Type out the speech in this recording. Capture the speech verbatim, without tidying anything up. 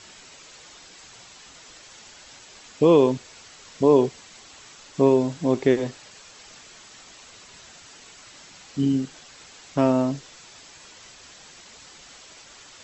Oh, oh, oh, okay. हम्म, हाँ